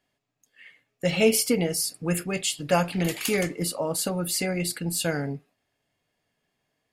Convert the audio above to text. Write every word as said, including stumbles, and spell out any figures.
The hastiness with which the document appeared is also of serious concern.